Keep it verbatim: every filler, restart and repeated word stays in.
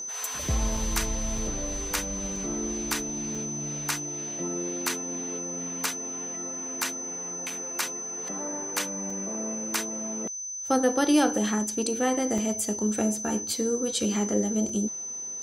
For the body of the hat, we divided the head circumference by two, which we had eleven inches.